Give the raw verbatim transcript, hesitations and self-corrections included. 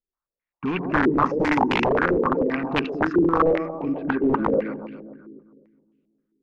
Dort gibt es die Lehre und Mitwirkung.